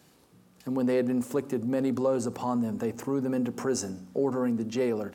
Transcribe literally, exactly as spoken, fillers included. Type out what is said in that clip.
And when they had inflicted many blows upon them, they threw them into prison, ordering the jailer